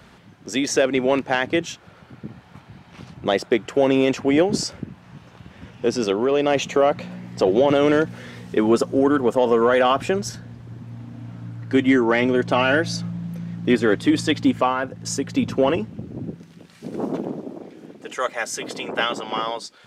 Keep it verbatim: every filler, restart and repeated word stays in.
Z seventy-one package. Nice big twenty inch wheels. This is a really nice truck. It's a one owner. It was ordered with all the right options. Goodyear Wrangler tires. These are a two sixty-five sixty twenty. The truck has sixteen thousand miles.